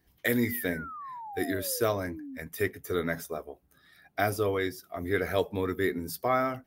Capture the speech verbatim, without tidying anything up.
anything that you're selling and take it to the next level. As always, I'm here to help motivate and inspire.